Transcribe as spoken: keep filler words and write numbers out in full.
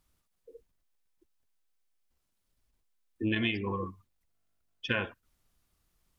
Il nemico proprio. Certo.